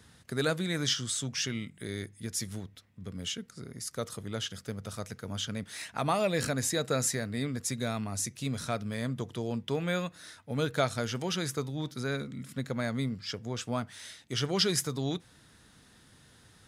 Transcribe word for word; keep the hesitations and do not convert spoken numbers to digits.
כדי להביא לי איזשהו סוג של אה, יציבות במשק. זו עסקת חבילה שנחתמת אחת לכמה שנים. אמר עליך נשיא התעשיינים, נציג המעסיקים, אחד מהם, דוקטור רון תומר, אומר ככה, יושב ראש ההסתדרות, זה לפני כמה ימים, שבוע, שבועיים, יושב ראש ההסתדרות,